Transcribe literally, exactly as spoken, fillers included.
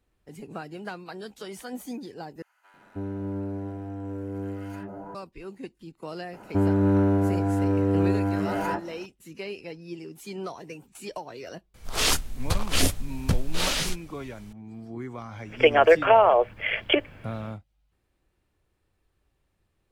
情況係點？但係問咗最新鮮熱辣嘅嗰個表決結果咧，其實星期四嘅表決結果係你自己嘅意料之內定之外嘅咧？我諗冇乜邊個人會話係意料之外。誒。